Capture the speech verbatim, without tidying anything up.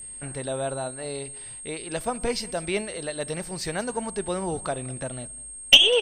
La verdad. Eh, eh, la fanpage también la, la tenés funcionando. ¿Cómo te podemos buscar en internet? Sí,